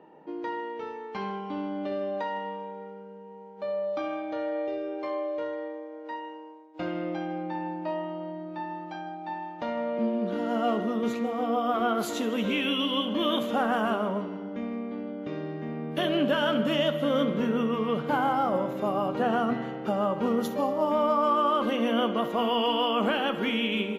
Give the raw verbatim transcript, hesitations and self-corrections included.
I was lost till you were found, and I never knew how far down I was falling before I reached